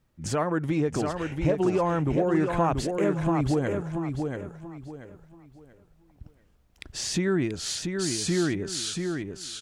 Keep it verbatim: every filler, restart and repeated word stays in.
It's armored vehicles, armored vehicles heavily armed heavily warrior armed cops warrior everywhere. Cops everywhere. everywhere. Serious, serious, serious, serious.